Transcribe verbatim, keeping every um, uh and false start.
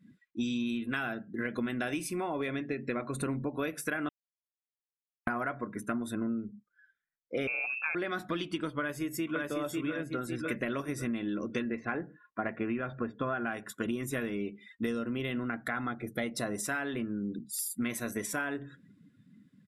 Y nada, recomendadísimo. Obviamente te va a costar un poco extra, ¿no? Ahora porque estamos en un... Eh, problemas políticos, por así decirlo, por así toda decirlo, su vida, entonces decirlo. Que te alojes en el Hotel de Sal para que vivas pues toda la experiencia de, de dormir en una cama que está hecha de sal, en mesas de sal,